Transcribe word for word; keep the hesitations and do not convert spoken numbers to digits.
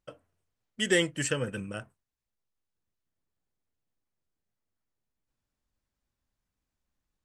Bir denk düşemedim ben.